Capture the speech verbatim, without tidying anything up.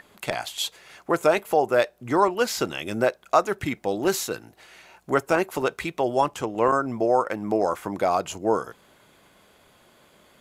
podcasts. We're thankful that you're listening and that other people listen. We're thankful that people want to learn more and more from God's Word.